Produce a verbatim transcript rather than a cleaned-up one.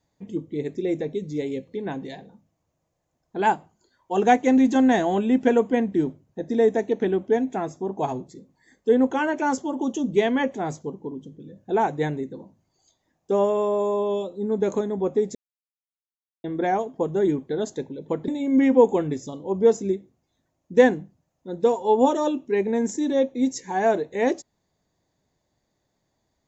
tube T हेतिले ताके GIF T ना दिया हला अलगा केन रीजन ने ओनली फेलोपियन ट्यूब हेतिले ताके फेलोपियन ट्रांसफर कहा होची तो इनु काना ट्रांसफर कोचु गैमेट ट्रांसफर करूछु पले हला ध्यान दे दबो तो इनु देखो इनु बतई embryo for the uterus टेकुले fourteen in vivo condition obviously then the overall pregnancy rate is higher as